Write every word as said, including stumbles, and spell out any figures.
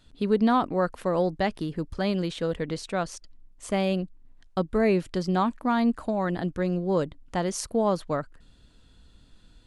He would not work for old Becky, who plainly showed her distrust, saying, "A brave does not grind corn and bring wood, that is squaw's work."